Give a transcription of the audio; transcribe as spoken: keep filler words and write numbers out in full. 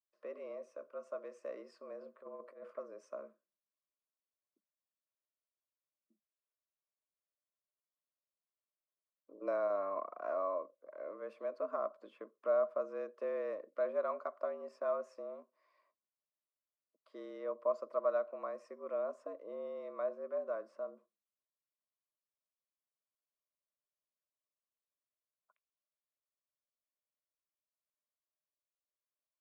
experiência pra saber se é isso mesmo que eu vou querer fazer, sabe? Não, é o é um investimento rápido, tipo, pra fazer ter, para gerar um capital inicial assim que eu possa trabalhar com mais segurança e mais liberdade, sabe?